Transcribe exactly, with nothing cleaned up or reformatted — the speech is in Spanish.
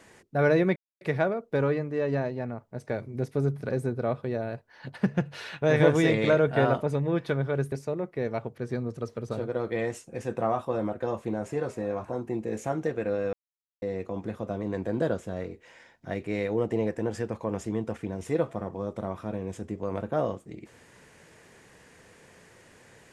La verdad yo me quejaba, pero hoy en día ya, ya no. Es que después de tra- este trabajo ya me dejó muy en Sí, claro que la ah, paso mucho mejor esté solo que bajo presión de otras yo personas. creo que es ese trabajo de mercados financieros es bastante interesante, pero eh, complejo también de entender. O sea, hay, hay que, uno tiene que tener ciertos conocimientos financieros para poder trabajar en ese tipo de mercados. Y